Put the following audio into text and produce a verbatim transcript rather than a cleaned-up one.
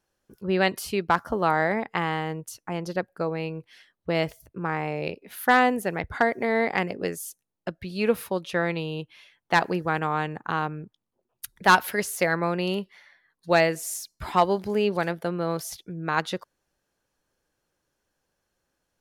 we went to Bacalar, and I ended up going with my friends and my partner, and it was a beautiful journey that we went on. Um, that first ceremony was probably one of the most magical